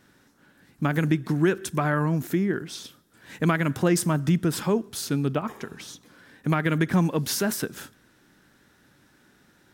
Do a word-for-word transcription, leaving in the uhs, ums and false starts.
Am I going to be gripped by our own fears? Am I going to place my deepest hopes in the doctors? Am I going to become obsessive?